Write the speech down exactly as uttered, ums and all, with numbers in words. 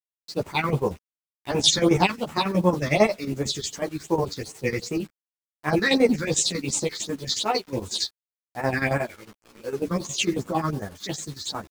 the parable. And so we have the parable there in verses twenty-four to thirty. And then in verse thirty-six, the disciples, uh, the multitude have gone now, just the disciples.